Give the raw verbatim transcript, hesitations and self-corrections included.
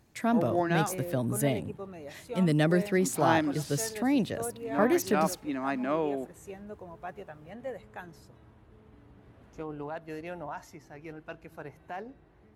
Trumbo makes the film zing. In the number three slot is the strangest, hardest to describe. You know, I know.